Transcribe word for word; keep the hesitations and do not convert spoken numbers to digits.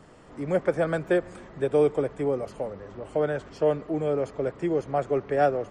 y muy especialmente de todo el colectivo de los jóvenes. Los jóvenes son uno de los colectivos más golpeados